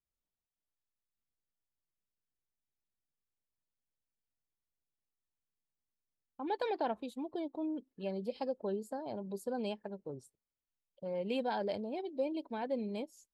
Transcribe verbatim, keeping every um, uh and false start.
عامة ما تعرفيش، ممكن يكون يعني دي حاجة كويسة، يعني تبص لها ان هي حاجة كويسة. آه ليه بقى؟ لان هي بتبين لك معادن الناس